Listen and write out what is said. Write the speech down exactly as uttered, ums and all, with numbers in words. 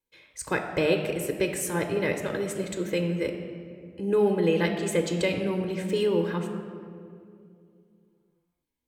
It's quite big. It's a big site, you know, it's not this little thing that normally, like you said, you don't normally feel how